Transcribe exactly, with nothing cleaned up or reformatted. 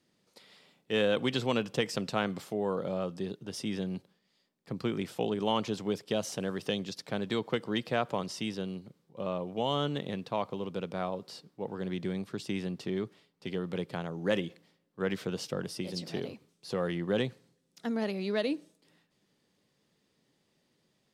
Uh, we just wanted to take some time before uh, the the season completely fully launches with guests and everything, just to kind of do a quick recap on season uh, one and talk a little bit about what we're going to be doing for season two to get everybody kind of ready, ready for the start of season two. Ready. So are you ready? I'm ready. Are you ready?